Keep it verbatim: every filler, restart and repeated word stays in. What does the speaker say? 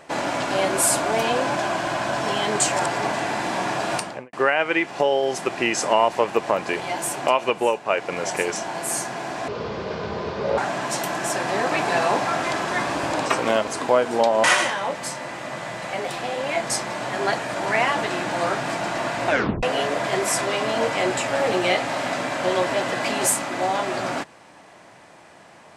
and swing and turn. And the gravity pulls the piece off of the punty. Yes. Off the blowpipe in this yes, case. Right. So there we go. So now it's quite long. Out and hang it and let gravity work. Hanging and swinging and turning it, it'll get the piece longer.